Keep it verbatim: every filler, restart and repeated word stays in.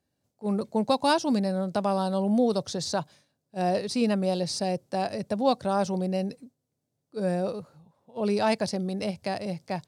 Kun, kun koko asuminen on tavallaan ollut muutoksessa äh, siinä mielessä, että, että vuokra-asuminen äh, oli aikaisemmin ehkä, ehkä